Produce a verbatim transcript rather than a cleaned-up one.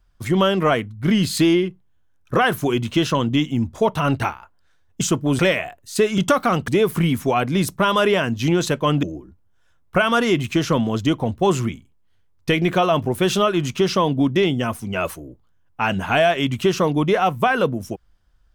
of human rights gree say right for education dey importanter. E suppose clear say e talk am dey free for at least primary and junior secondary. Primary education must dey compulsory. Technical and professional education go dey nyafu nyafu, and higher education go dey available for